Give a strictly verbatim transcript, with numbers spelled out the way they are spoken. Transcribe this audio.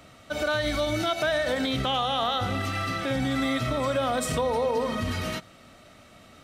Traigo una penita en mi corazón.